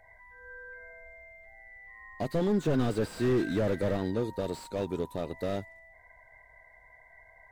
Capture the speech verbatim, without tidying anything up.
Atamın cənazəsi yarıqaranlıq, darısqal bir otaqda